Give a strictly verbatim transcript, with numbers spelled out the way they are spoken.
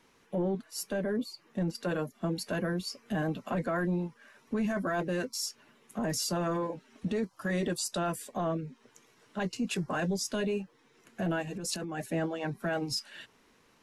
old steaders instead of homesteaders, and I garden. We have rabbits. I sew, do creative stuff. Um, I teach a Bible study, and I just have my family and friends